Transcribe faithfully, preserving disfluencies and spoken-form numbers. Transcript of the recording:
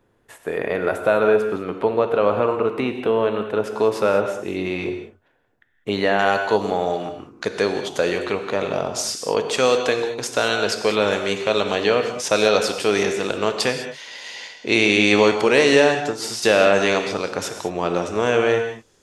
Este, en las tardes pues me pongo a trabajar un ratito en otras cosas y, y ya como, ¿qué te gusta? Yo creo que a las ocho tengo que estar en la escuela de mi hija, la mayor, sale a las ocho diez de la noche y voy por ella, entonces ya llegamos a la casa como a las nueve.